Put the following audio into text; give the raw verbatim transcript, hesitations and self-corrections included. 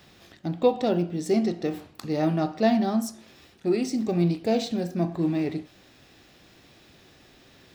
And Kokta representative Leona Kleinhans, who is in communication with Makume,